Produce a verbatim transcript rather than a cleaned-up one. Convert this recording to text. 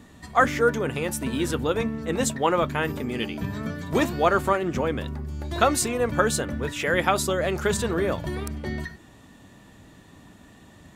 are sure to enhance the ease of living in this one-of-a-kind community with waterfront enjoyment. Come see it in person with Sherry Hausler and Kristen Reel.